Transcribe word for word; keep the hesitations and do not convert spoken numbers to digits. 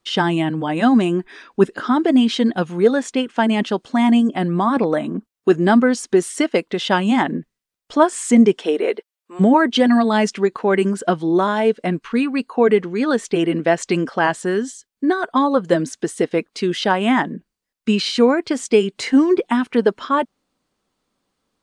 Cheyenne, Wyoming, with combination of real estate financial planning and modeling with numbers specific to Cheyenne, plus syndicated, more generalized recordings of live and pre-recorded real estate investing classes, not all of them specific to Cheyenne. Be sure to stay tuned after the pod